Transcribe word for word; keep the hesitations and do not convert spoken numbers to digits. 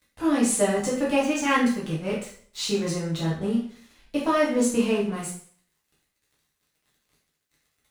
"Pray, sir, to forget it and forgive it," she resumed gently, "if I have misbehaved myself."